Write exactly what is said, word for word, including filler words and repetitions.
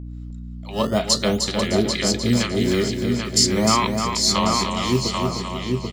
What that's going to do is give you it's now inside of you.